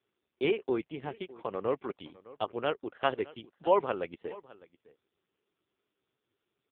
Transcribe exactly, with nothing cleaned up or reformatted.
এই ঐতিহাসিক খননৰ প্ৰতি আপোনাৰ উৎসাহ দেখি বৰ ভাল লাগিছে